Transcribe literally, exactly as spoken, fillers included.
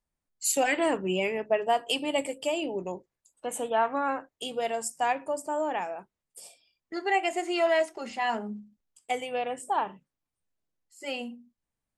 Suena bien, en verdad. Y mira que aquí hay uno que se llama Iberostar Costa Dorada. No, pero que ese sí yo lo he escuchado. El de Iberostar. Sí.